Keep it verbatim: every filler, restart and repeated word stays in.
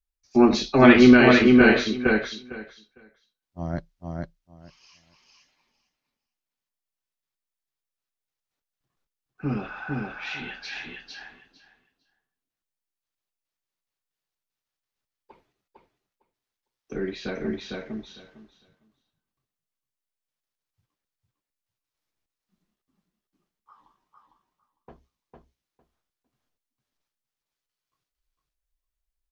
I want to, I want to email you some email some pics. All right, all right, all right. Oh, oh shit, shit. Thirty seconds. Thirty seconds. Seconds.